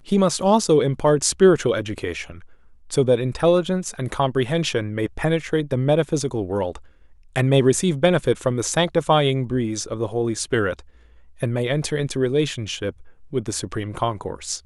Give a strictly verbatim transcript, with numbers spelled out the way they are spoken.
He must also impart spiritual education, so that intelligence and comprehension may penetrate the metaphysical world, and may receive benefit from the sanctifying breeze of the Holy Spirit, and may enter into relationship with the Supreme Concourse.